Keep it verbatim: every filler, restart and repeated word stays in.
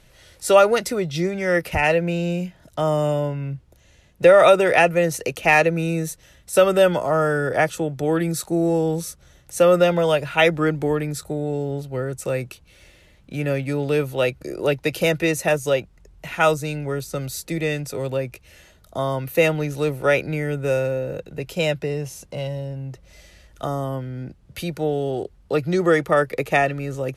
So I went to a junior academy. Um, there are other Adventist academies. Some of them are actual boarding schools. Some of them are like hybrid boarding schools where it's like, you know, you'll live like, like the campus has like housing where some students or like um, families live right near the, the campus, and um, people like Newbury Park Academy is like